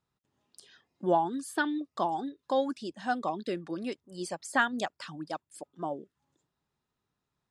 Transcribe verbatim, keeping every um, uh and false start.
廣深港高鐵香港段本月二十三日投入服務